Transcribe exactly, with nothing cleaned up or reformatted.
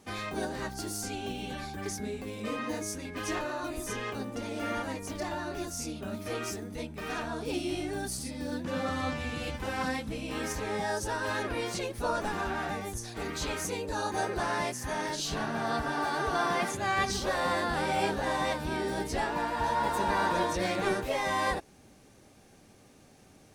We'll have to see, cause maybe in that sleepy town, you'll see one day the lights are down, you'll see my face and think of how he used to know me. Climb these hills, I'm reaching for the heights, and chasing all the lights that shine, lights that shine. They let you down, it's another day to get